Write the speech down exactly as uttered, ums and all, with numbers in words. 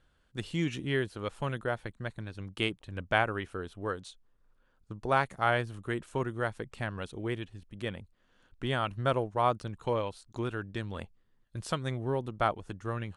The huge ears of a phonographic mechanism gaped in a battery for his words. The black eyes of great photographic cameras awaited his beginning. Beyond, metal rods and coils glittered dimly, and something whirled about with a droning